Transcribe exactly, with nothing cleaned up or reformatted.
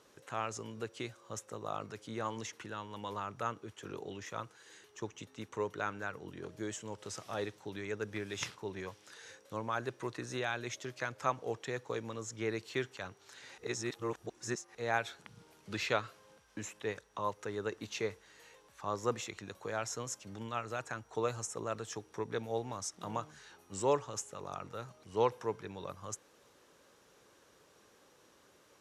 tarzındaki hastalardaki yanlış planlamalardan ötürü oluşan çok ciddi problemler oluyor. Göğsün ortası ayrık oluyor ya da birleşik oluyor. Normalde protezi yerleştirirken tam ortaya koymanız gerekirken eğer dışa, üste, alta ya da içe fazla bir şekilde koyarsanız, ki bunlar zaten kolay hastalarda çok problem olmaz ama zor hastalarda, zor problem olan hastalarda